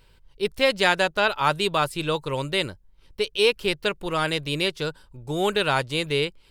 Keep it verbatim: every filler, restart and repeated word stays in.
इत्थै जैदातर आदिबासी लोक रौंह्‌दे न, ते एह् खेतर पुराने दिनें च गोंड राजें दे